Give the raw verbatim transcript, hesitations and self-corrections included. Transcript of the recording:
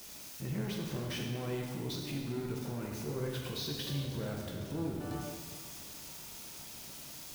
And here's the function y equals the cube root of twenty-four x plus sixteen graphed in blue.